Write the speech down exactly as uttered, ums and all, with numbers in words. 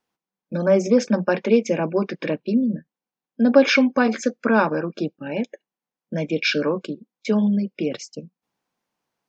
Но на известном портрете работы Тропинина на большом пальце правой руки поэта надет широкий темный перстень.